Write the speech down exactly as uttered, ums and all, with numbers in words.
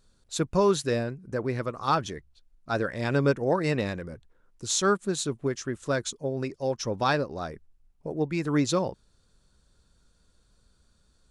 Suppose then that we have an object, either animate or inanimate, the surface of which reflects only ultraviolet light. What will be the result?